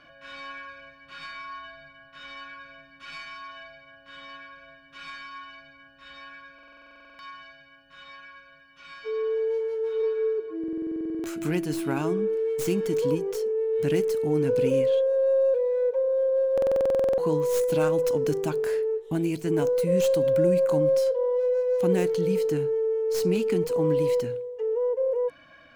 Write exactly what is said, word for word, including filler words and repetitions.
Bridges Round zingt het lied Brit ohne breer. De vogel straalt op de tak wanneer de natuur tot bloei komt, vanuit liefde, smekend om liefde.